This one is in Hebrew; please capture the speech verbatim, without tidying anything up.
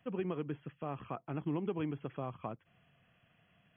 מדברים הרי בשפה אחת, אנחנו לא מדברים בשפה אחת.